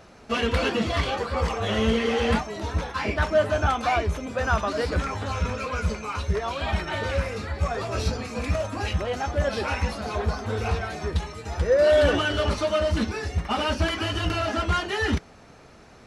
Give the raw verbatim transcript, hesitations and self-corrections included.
Ainda coisa não, vai, isso não vem não, vai ver. Vai na coisa dele. Eh, mano, só para